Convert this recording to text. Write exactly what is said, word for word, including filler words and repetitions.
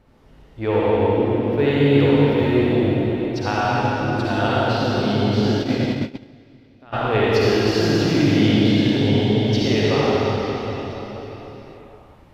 有无非有非无，常无常是名是句。但谓此四句里是名一切法。